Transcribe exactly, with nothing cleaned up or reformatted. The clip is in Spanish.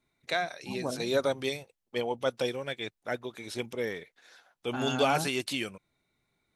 acá Ah, y bueno. enseguida también me voy para el Tayrona, que es algo que siempre todo el mundo hace Ah, y es chillo, ¿no?